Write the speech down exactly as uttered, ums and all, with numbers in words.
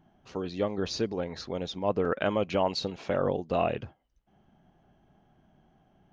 for his younger siblings when his mother, Emma Johnson Farrell, died.